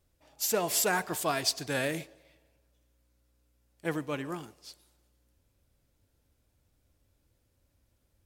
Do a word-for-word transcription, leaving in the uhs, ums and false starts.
self-sacrifice today, everybody runs.